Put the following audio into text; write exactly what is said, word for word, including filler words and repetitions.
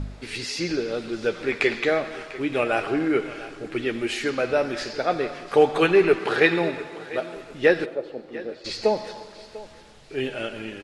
Difficile hein, d'appeler quelqu'un, oui, dans la rue, on peut dire monsieur, madame, et cetera. Mais quand on connaît le prénom, bah, il y a de façon plus insistante une, une,